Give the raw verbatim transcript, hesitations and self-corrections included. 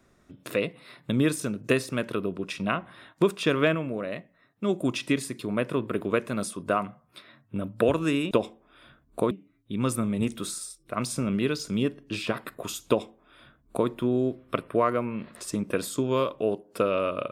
две намира се на десет метра дълбочина в Червено море, на около четирийсет километра от бреговете на Судан. На борда й До, който има знаменитост. Там се намира самият Жак Кусто, който, предполагам, се интересува от а,